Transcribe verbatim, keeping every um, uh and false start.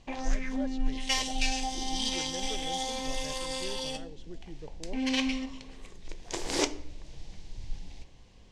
Digress space for that. Do you remember, Lincoln, what happened here when I was with you before?